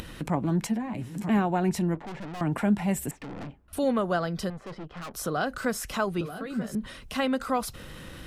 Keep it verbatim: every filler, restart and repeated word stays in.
the problem today. Our Wellington reporter Lauren Crimp has the story. Former Wellington City Councillor Chris Kelvey-Freeman came across